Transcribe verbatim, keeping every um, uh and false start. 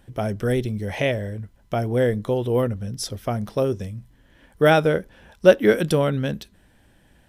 by braiding your hair, by wearing gold ornaments or fine clothing. Rather, let your adornment